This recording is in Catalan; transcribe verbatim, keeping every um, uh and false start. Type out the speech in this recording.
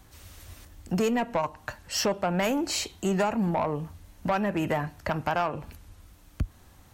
Dina poc, sopa menys i dorm molt. Bona vida, camperol.